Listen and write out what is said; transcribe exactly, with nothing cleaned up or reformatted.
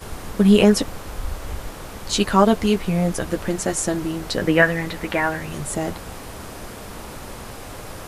When he answered, she called up the appearance of the Princess Sunbeam to the other end of the gallery and said,